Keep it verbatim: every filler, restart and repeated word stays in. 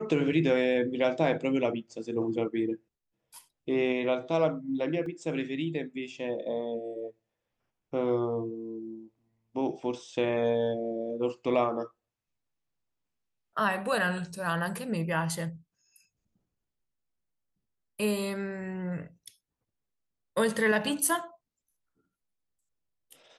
preferito è- in realtà è proprio la pizza, se lo vuoi sapere. E in realtà la, la mia pizza preferita invece è ehm, boh, forse l'ortolana. Ah, è buona l'ortolana, anche a me piace. Ehm, oltre alla pizza?